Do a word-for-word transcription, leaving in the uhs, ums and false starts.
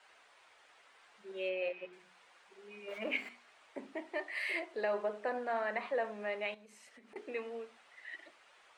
ياه ياه لو بطلنا نحلم نعيش نموت.